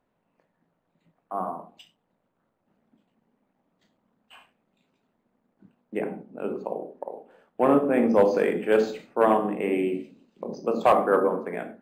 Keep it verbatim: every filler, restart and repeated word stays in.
Uh, yeah, that is all. One of the things I'll say, just from a let's let's talk bare bones again.